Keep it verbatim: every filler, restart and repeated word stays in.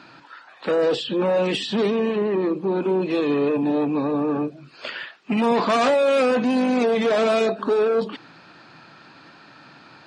तस्मै श्री गुरुजे नमः। महादीया को